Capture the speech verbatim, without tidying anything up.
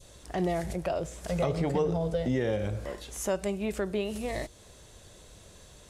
And there it goes. Again, okay, you can well, hold it. Yeah. So thank you for being here.